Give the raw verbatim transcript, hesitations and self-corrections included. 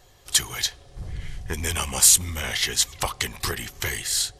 To it, and then I'ma smash his fucking pretty face.